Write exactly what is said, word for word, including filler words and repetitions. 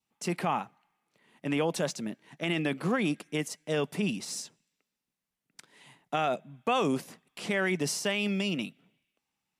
tikka in the Old Testament. And in the Greek, it's elpis. Uh, both carry the same meaning.